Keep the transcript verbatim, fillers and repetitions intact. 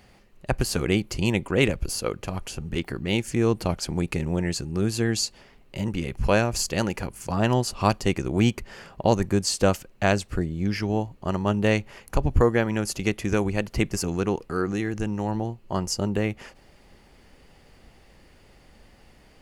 Episode eighteen, a great episode. Talked some Baker Mayfield, talked some weekend winners and losers, N B A playoffs, Stanley Cup finals, hot take of the week, all the good stuff as per usual on a Monday. A couple programming notes to get to, though. We had to tape this a little earlier than normal on Sunday.